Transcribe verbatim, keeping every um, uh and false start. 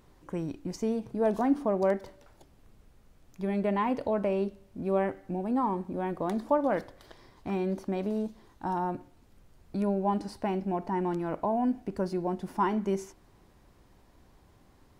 You see, you are going forward during the night or day. You are moving on, you are going forward, and maybe um, you want to spend more time on your own because you want to find this